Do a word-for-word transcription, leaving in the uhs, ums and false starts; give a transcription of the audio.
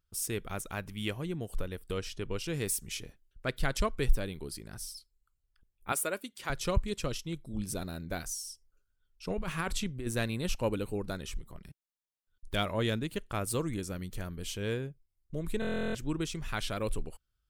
سب از ادویه‌های مختلف داشته باشه حس میشه و کچاپ بهترین گزینه است. از طرفی کچاپ یه چاشنی گول زننده است. شما به هر چی بزنینش قابل خوردنش میکنه. در آینده که غذا روی زمین کم بشه، ممکنه مجبور بشیم حشرات رو بخوریم.